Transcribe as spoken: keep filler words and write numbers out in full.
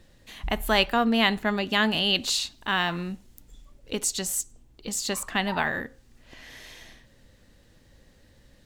It's like, oh man, from a young age, um, it's just, it's just kind of our,